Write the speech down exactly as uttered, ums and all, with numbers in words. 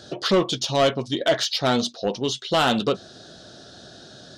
A prototype of the X-Transport was planned, but